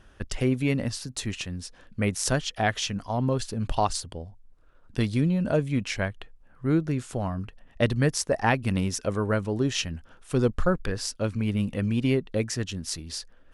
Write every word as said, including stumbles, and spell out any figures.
Batavian institutions made such action almost impossible. The Union of Utrecht, rudely formed, admits the agonies of a revolution for the purpose of meeting immediate exigencies,